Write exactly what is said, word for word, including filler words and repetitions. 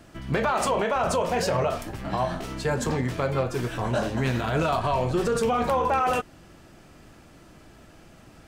没办法做，没办法做，太小了。好，现在终于搬到这个房子里面来了哈。我说这厨房够大了。